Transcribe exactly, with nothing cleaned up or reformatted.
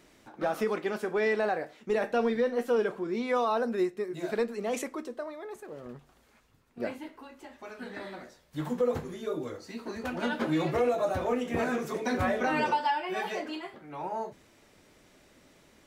Ya, sí, porque no se puede la larga. Mira, está muy bien eso de los judíos, hablan de dif diferentes... Y nadie se escucha, está muy bien ese, weón. Nadie se escucha. Fuera de la mesa. Yo culpo a los judíos, weón. Sí, judíos compraron. Porque compraron la Patagonia y quieren hacer un segundo Israel. ¿Pero la Patagonia es Argentina? No.